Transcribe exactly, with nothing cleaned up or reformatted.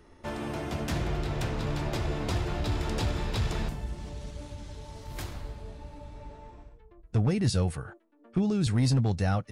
The wait is over. Hulu's Reasonable Doubt